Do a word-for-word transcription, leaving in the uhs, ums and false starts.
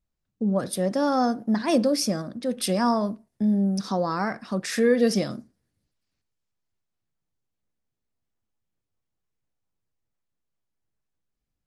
我觉得哪里都行，就只要嗯好玩儿、好吃就行。